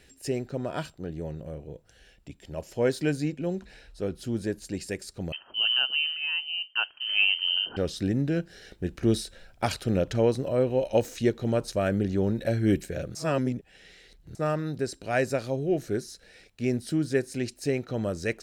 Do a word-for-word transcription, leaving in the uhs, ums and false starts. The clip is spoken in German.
zehn Komma acht Millionen Euro. Die Knopfhäusle-Siedlung soll zusätzlich sechs Komma Schloss Linde mit plus achthunderttausend Euro auf vier Komma zwei Millionen erhöht werden. Im Namen des Breisacher Hofes gehen zusätzlich zehn Komma sechs